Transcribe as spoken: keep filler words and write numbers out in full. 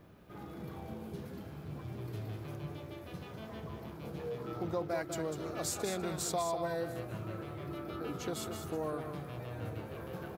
We'll go back to a, a standard saw wave, just for